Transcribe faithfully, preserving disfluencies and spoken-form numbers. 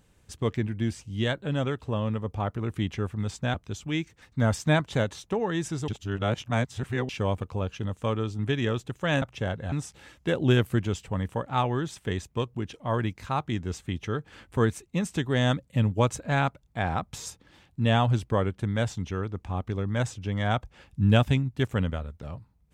This book introduced yet another clone of a popular feature from the Snap this week. Now, Snapchat Stories is a will show off a collection of photos and videos to Snapchat that live for just twenty-four hours. Facebook, which already copied this feature for its Instagram and WhatsApp apps, now has brought it to Messenger, the popular messaging app. Nothing different about it, though.